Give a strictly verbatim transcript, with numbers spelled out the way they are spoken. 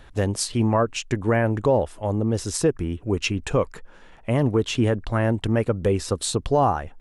Thence he marched to Grand Gulf on the Mississippi, which he took, and which he had planned to make a base of supply.